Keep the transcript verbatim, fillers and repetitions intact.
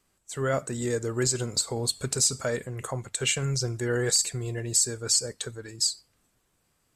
Throughout the year the residence halls participate in competitions and various community service activities.